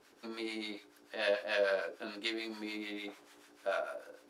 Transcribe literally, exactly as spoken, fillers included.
me uh, uh, and giving me uh,